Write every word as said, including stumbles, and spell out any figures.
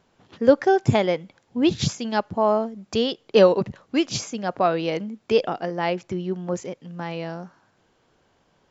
Local talent, which Singapore dead eh, which Singaporean dead or alive do you most admire?